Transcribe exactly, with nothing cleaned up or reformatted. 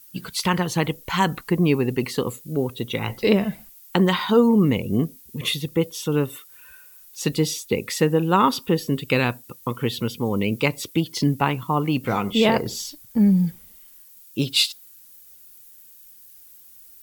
you could stand outside a pub, couldn't you, with a big sort of water jet? Yeah. And the homing, which is a bit sort of sadistic. So the last person to get up on Christmas morning gets beaten by holly branches. Yeah. Mm. Each